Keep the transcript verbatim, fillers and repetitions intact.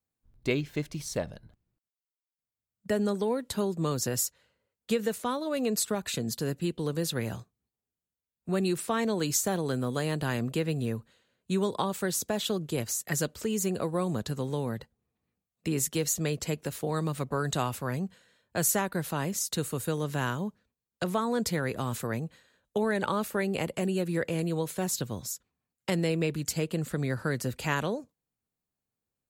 Day fifty-seven. Then the Lord told Moses, "Give the following instructions to the people of Israel. When you finally settle in the land I am giving you, you will offer special gifts as a pleasing aroma to the Lord. These gifts may take the form of a burnt offering, a sacrifice to fulfill a vow, a voluntary offering, or an offering at any of your annual festivals, and they may be taken from your herds of cattle,